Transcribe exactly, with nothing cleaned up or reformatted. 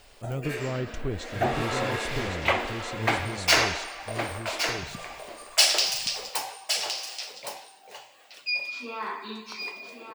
Another dry twist and a place in his face, and a place in his face, and his face. 下一次。